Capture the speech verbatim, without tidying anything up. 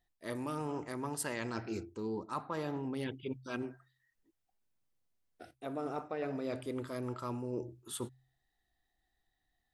Emang emang seenak itu. Apa yang meyakinkan emang apa yang meyakinkan kamu sup-